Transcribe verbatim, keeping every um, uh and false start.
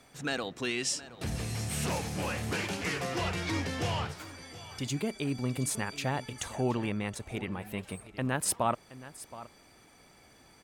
Metal, please. Soulboy, make it what you want. Did you get Abe Lincoln Snapchat? It totally emancipated my thinking. And that's spot. And that's spot.